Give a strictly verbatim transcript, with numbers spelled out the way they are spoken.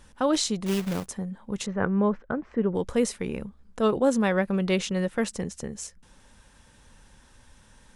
I wish you'd leave Milton, which is a most unsuitable place for you, though it was my recommendation in the first instance.